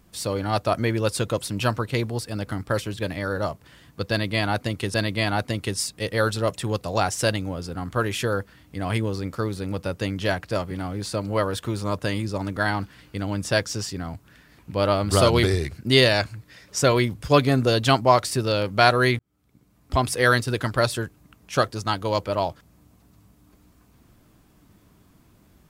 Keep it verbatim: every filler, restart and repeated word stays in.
So, you know, I thought maybe let's hook up some jumper cables and the compressor is going to air it up. But then again, I think it's, and again, I think it's, it airs it up to what the last setting was. And I'm pretty sure, you know, he wasn't cruising with that thing jacked up. You know, he's some, whoever's cruising that thing, he's on the ground, you know, in Texas, you know. But, um, Run so we, big. yeah. So we plug in the jump box to the battery, pumps air into the compressor, truck does not go up at all.